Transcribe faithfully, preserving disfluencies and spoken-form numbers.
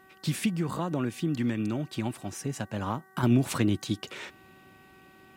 qui figurera dans le film du même nom, qui en français s'appellera Amour frénétique.